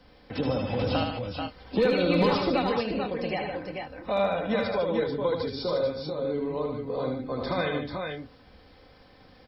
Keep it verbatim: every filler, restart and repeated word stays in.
Yeah, you talked about bringing people together. together. Uh, yes, well, yes, budget, so, so they were on, on, on time. time.